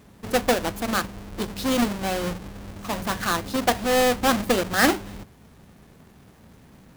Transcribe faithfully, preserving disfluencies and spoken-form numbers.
จะเปิดรับสมัครอีกที่หนึ่งในของสาขาที่ประเทศฝรั่งเศสมั้ง